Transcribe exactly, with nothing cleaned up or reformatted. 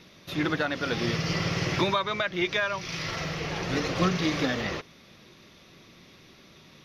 Seat बचाने पे लगी है। क्यों बाबे, मैं ठीक कह रहा हूँ? बिल्कुल ठीक कह रहे हैं।